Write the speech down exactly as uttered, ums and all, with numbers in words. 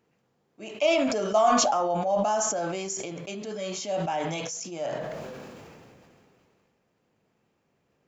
We aim to launch our mobile service in Indonesia by next year.